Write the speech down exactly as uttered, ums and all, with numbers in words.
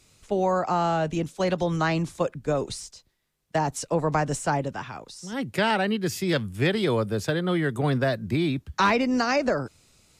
for uh, the inflatable nine-foot ghost that's over by the side of the house. My God, I need to see a video of this. I didn't know you were going that deep. I didn't either.